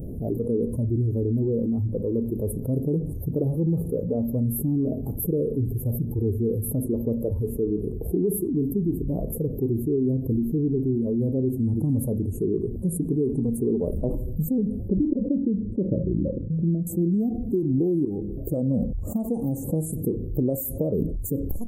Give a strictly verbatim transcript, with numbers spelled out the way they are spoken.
البته د کابینې غړي نه وي او نه په دولت کې تاسو کار کړی خو تر هغه مخکې د افغانستان اکثره انکشافي پروژې تاسو لخوا طرح شوې دي خو اوس ویل کېږي چې دا اکثره پروژې یا پلي شوې دي او یا دا چې ناکامه ثابت شوې دي تاسو په دې ارتباط څه وایي او زه په دې اړه څه خبرې لرم مسؤلیت د لویو پلانو هغه اشخاص ته پلاس پاره چې